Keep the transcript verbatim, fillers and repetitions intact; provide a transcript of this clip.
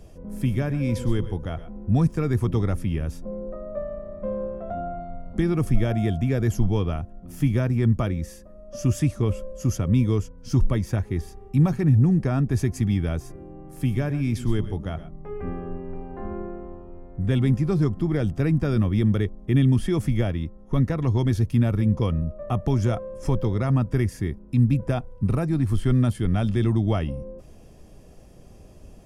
Figari y su época. Muestra de fotografías. Pedro Figari el día de su boda. Figari en París. Sus hijos, sus amigos, sus paisajes. Imágenes nunca antes exhibidas. Figari y su época. Del veintidós de octubre al treinta de noviembre, en el Museo Figari, Juan Carlos Gómez esquina Rincón. Apoya Fotograma trece. Invita Radiodifusión Nacional del Uruguay.